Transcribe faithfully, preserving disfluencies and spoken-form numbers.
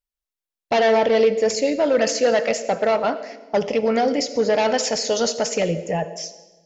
Per a la realització i valoració d'aquesta prova, el tribunal disposarà d'assessors especialitzats.